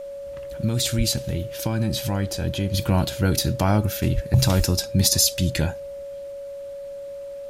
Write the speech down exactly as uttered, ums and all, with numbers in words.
Most recently, finance writer James Grant wrote a biography entitled Mister Speaker.